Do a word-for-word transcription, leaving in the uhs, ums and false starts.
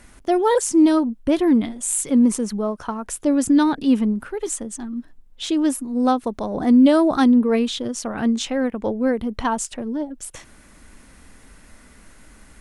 There was no bitterness in Missus Wilcox. There was not even criticism. She was lovable, and no ungracious or uncharitable word had passed her lips.